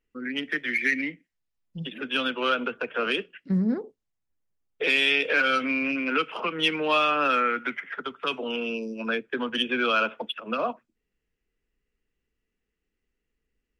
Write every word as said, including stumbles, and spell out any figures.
l'unité du génie, qui se dit en hébreu Andasakravit. Mm-hmm. Et euh, le premier mois, euh, depuis le sept octobre, on, on a été mobilisés à la frontière nord.